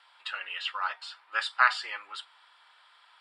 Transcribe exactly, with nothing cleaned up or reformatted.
Antonius writes, Vespasian was